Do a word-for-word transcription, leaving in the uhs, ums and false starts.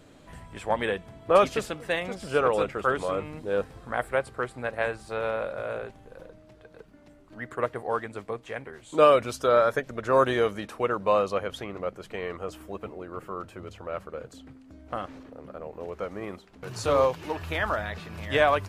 You just want me to no, teach you some things? Just a general a interest person, of mine. Yeah. Hermaphrodite's a person that has uh, uh, reproductive organs of both genders. No, just uh, I think the majority of the Twitter buzz I have seen about this game has flippantly referred to its hermaphrodites. Huh. And I don't know what that means. So, a little camera action here. Yeah, I like